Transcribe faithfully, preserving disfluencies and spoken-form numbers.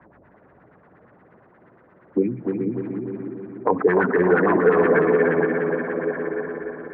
Sí, sí, sí. Ok, ok, bueno, pero...